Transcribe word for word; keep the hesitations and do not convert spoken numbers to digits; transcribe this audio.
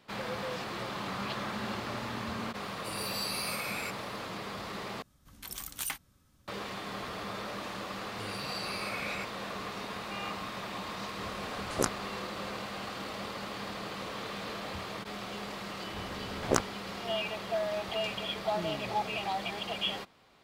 Negative, sir. Update disregarded. It will be in our jurisdiction.